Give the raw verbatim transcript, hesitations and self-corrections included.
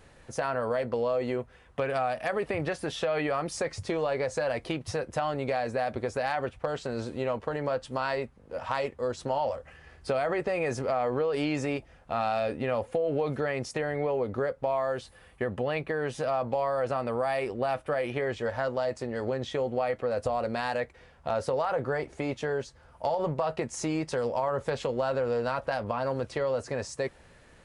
Sounder right below you. But uh, everything, just to show you, I'm six two, like I said. I keep t telling you guys that because the average person is, you know, pretty much my height or smaller. So everything is uh, really easy. Uh, you know, full wood grain steering wheel with grip bars. Your blinkers uh, bar is on the right. Left, right here is your headlights and your windshield wiper. That's automatic. Uh, so a lot of great features. All the bucket seats are artificial leather. They're not that vinyl material that's going to stick.